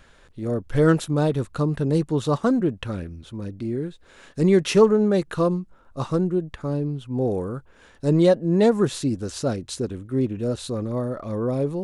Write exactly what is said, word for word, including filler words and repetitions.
Your parents might have come to Naples a hundred times, my dears, and your children may come a hundred times more, and yet never see the sights that have greeted us on our arrival.